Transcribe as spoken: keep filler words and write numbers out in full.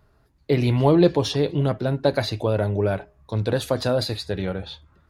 El inmueble posee una planta casi cuadrangular, con tres fachadas exteriores.